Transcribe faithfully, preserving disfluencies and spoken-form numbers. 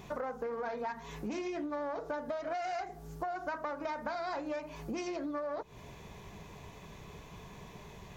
просилає, гіну садере, скоса поглядає, гіну.